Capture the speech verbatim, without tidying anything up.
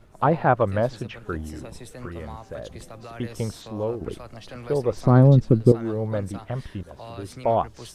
I have a message for you, Brian said, speaking slowly, to fill the silence of the room and the emptiness of his thoughts.